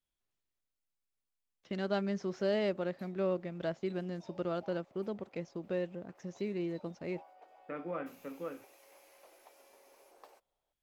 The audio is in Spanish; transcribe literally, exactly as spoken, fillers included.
Si no, también sucede, por ejemplo, que en Brasil venden súper barata la fruta porque es súper accesible y de conseguir. Tal cual, tal cual.